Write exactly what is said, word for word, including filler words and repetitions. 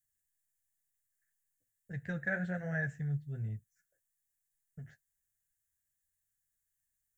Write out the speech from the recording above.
Aquele carro já não é assim muito bonito.